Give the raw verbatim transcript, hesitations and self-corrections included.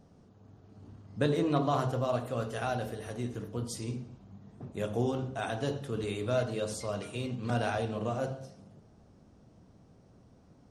بل إن الله تبارك وتعالى في الحديث القدسي يقول: أعددت لعبادي الصالحين ما لا عين رأت